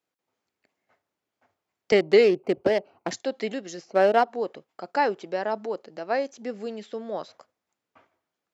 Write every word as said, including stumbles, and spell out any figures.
тд и т.п. А что ты любишь за свою работу? Какая у тебя работа? Давай я тебе вынесу мозг.